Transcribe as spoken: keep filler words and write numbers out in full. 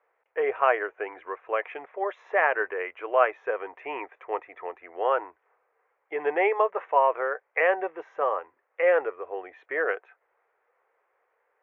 A Higher Things reflection for Saturday, July seventeenth, twenty twenty-one. In the name of the Father, and of the Son, and of the Holy Spirit.